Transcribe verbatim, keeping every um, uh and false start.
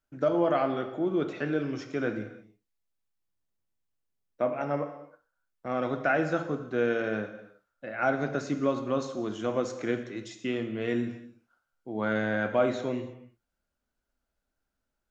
تدور على الكود وتحل المشكلة دي. طب انا ب... آه، انا كنت عايز اخد آه، عارف انت سي بلس بلس والجافا سكريبت اتش تي ام ال وبايثون.